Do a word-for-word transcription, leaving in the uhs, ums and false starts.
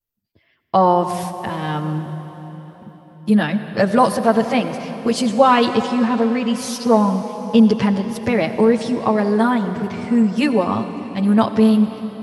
of, um, you know, of lots of other things, which is why if you have a really strong independent spirit, or if you are aligned with who you are and you're not being